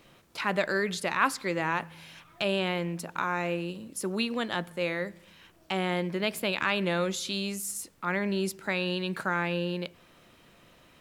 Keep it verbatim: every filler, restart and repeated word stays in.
had the urge to ask her that. And I, so we went up there, and the next thing I know, she's on her knees praying and crying.